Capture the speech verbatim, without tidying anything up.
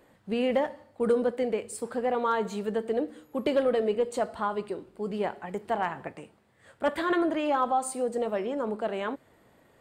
വീട് കുടുംബത്തിന്റെ സുഖകരമായ ജീവിതത്തിനും കുട്ടികളുടെ മികച്ച ഭാവിക്കും പുതിയ അടിത്തറയാകട്ടെ. പ്രധാനമന്ത്രി ആവാസ് യോജന വഴി നമുക്കറിയാം